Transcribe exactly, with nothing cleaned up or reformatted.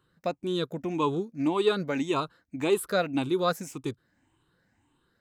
ಪತ್ನಿಯ ಕುಟುಂಬವು ನೋಯಾನ್ ಬಳಿಯ ಗೈಸ್ಕಾರ್ಡ್ನಲ್ಲಿ ವಾಸಿಸುತ್ತಿತ್ತು.